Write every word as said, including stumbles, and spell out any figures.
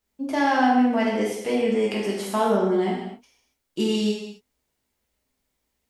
Então, a memória desse período aí que eu tô te falando, né? E